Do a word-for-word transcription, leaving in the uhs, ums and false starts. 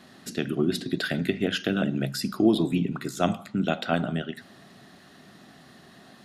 ist der größte Getränkehersteller in Mexiko sowie im gesamten Lateinamerika.